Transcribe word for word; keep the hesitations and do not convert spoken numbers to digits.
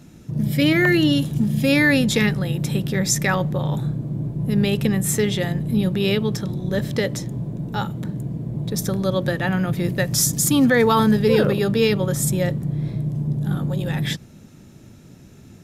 Very, very gently take your scalpel and make an incision, and you'll be able to lift it up just a little bit. I don't know if you, that's seen very well in the video, but you'll be able to see it uh, when you actually